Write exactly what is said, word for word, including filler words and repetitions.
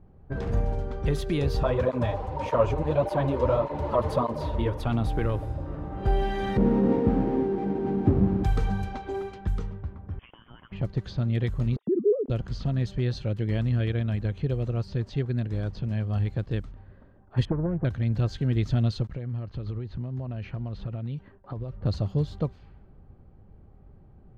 S B S հայերենն է, շարժում հեռացանի վրա, հարցանց և ցանասպիրով։ Շաբթի քսաներեք հունիս քսան S B S ռադիոգյանի հայերեն այդակիրը պատրաստեց և կներկայացնե Վահե Կատեփ։ Այսօրվա այդակրի ընթացքի մեդիցինասպրեմ հարցազրույցը Մոնաշ համալսարանի ավագ դասախոս